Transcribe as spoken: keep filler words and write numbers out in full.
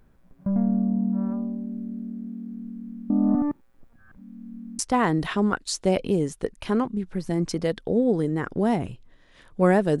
Understand how much there is that cannot be presented at all in that way. Wherever